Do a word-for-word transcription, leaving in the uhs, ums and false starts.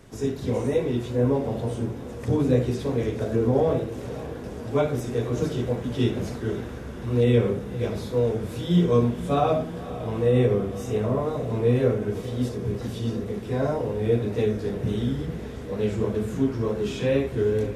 C'est qui on est, mais finalement, quand on se pose la question véritablement, on voit que c'est quelque chose qui est compliqué, parce qu'on est euh, garçon ou fille, homme ou femme, on est euh, lycéen, on est euh, le fils, le petit-fils de quelqu'un, on est de tel ou tel pays, on est joueur de foot, joueur d'échecs, euh,